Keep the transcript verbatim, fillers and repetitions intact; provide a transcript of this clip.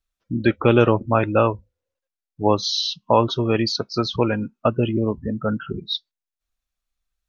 "The Colour of My Love" was also very successful in other European countries.